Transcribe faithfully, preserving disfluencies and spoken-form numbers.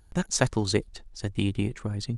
That settles it, said the idiot, rising.